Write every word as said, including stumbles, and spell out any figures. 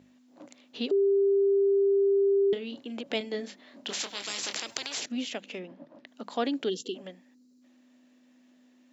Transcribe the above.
He independence to supervise the company's restructuring, according to the statement.